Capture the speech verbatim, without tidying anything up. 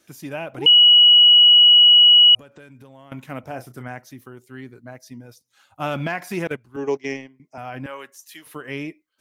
to see that, but he, but then DeLon kind of passed it to Maxey for a three that Maxey missed. Uh, Maxey had a brutal game. Uh, I know it's two for eight.